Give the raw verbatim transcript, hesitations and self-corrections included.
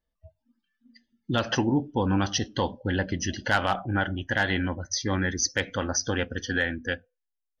L'altro gruppo non accettò quella che giudicava un'arbitraria innovazione rispetto alla storia precedente.